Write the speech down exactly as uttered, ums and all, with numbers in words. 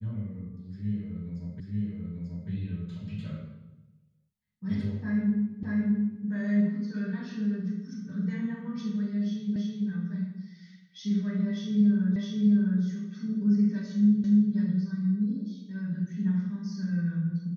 Heu, bouger, heu, dans un pays, heu, dans un pays, heu, tropical. Et Ouais, toi? carrément, carrément. Bah écoute, heu, là je du coup, je dernièrement j'ai voyagé j'ai mais enfin, j'ai voyagé, heu, j'ai, heu, surtout aux États-Unis il y a deux ans et demi, heu, depuis la France, heu, notre